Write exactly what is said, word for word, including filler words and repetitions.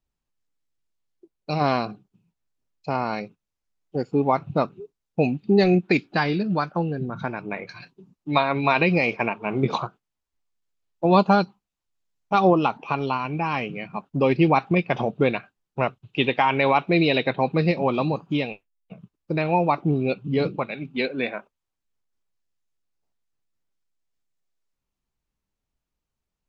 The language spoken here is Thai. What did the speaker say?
อ่าใช่แต่คือวัดแบบผมยังติดใจเรื่องวัดเอาเงินมาขนาดไหนค่ะมามาได้ไงขนาดนั้นดีกว่าเพราะว่าถ้าถ้าโอนหลักพันล้านได้อย่างเงี้ยครับโดยที่วัดไม่กระทบด้วยนะแบบกิจการในวัดไม่มีอะไรกระทบไม่ใช่โอนแล้วหมดเกลี้ยงแสดงว่าวัดมีเงินเยอะกว่านั้นอีกเยอะเลยฮะ